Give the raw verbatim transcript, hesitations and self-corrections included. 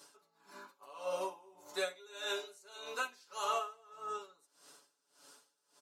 auf der glänzenden Straße.